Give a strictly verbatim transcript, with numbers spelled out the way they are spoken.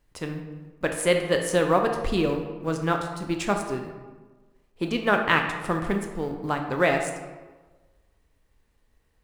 but said that Sir Robert Peel was not to be trusted. He did not act from principle like the rest.